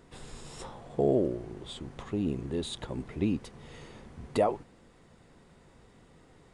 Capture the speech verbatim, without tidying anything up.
whole, supreme, this complete doubt